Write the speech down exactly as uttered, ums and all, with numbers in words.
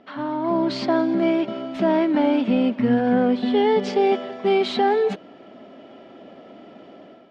好想你在每一个日期里选择